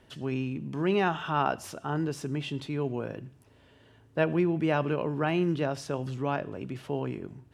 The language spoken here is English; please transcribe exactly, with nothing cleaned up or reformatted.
we bring our hearts under submission to your word, that we will be able to arrange ourselves rightly before you,